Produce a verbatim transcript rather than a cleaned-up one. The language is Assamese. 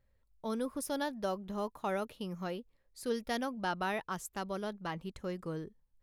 অনুশোচনাত দগ্ধ খৰগসিংহই চুলতানক বাবাৰ আস্তাবলত বান্ধি থৈ গল